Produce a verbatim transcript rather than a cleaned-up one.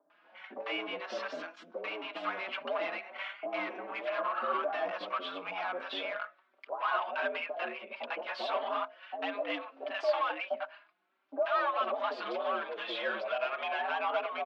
They need assistance, they need financial planning, and we've never heard that as much as we have this year. Wow, I mean, I guess so, huh? And, and so, I, there are a lot of lessons learned this year, isn't that? I mean, I, I, don't, I don't mean